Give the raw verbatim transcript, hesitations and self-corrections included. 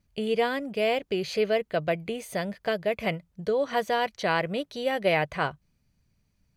Iran गैर पेशेवर कबड्डी संघ का गठन दो हजार चार में किया गया था।